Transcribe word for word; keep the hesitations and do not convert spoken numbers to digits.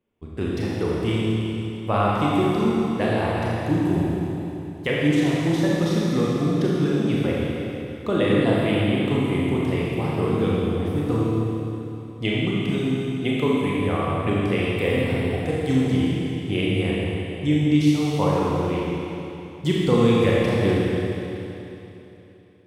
Từ trang đầu tiên và khi kết thúc đã là trang cuối cùng. Chẳng hiểu sao cuốn sách có sức lôi cuốn rất lớn như vậy. Có lẽ là vì những câu chuyện của thầy quá đổi gần gũi với tôi. Những bức thư, những câu chuyện nhỏ được thầy kể lại một cách dung dị, nhẹ nhàng nhưng đi sâu vào lòng người, giúp tôi gạch ra được